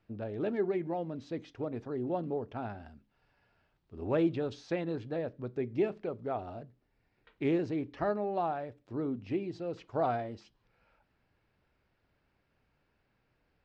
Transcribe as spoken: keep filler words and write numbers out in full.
day. Let me read Romans six twenty-three one more time. For the wage of sin is death, but the gift of God is eternal life through Jesus Christ